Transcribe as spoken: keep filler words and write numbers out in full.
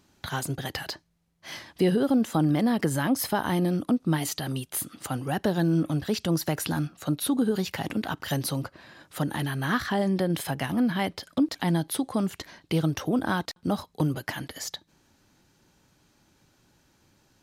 rasenbrettert. Wir hören von Männergesangsvereinen und Meistermiezen, von Rapperinnen und Richtungswechslern, von Zugehörigkeit und Abgrenzung, von einer nachhallenden Vergangenheit und einer Zukunft, deren Tonart noch unbekannt ist.